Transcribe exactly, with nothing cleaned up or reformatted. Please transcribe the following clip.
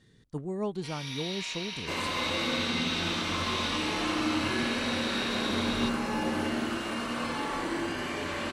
The world is on your shoulders.